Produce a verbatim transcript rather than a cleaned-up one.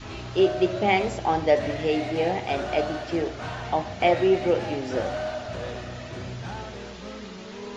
It depends on the behavior and attitude of every road user.